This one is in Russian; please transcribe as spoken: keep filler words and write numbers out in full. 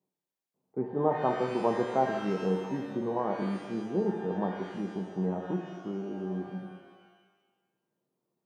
То есть у нас там как бы в андеркарде Крис Бенуа и Крис Джеймс, мальчик с лестницами, а тут